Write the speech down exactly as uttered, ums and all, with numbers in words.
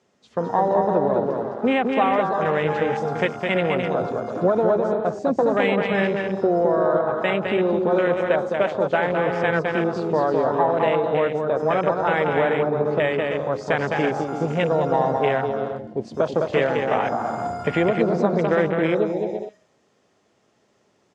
from all over the world. We have flowers and arrangements to fit anyone's budget. Whether it's a simple arrangement for a thank you, whether it's that special dining room centerpiece for your holiday, or it's that one-of-a-kind wedding bouquet or centerpiece, we handle them all here with special care and pride. If you're looking for something very creative,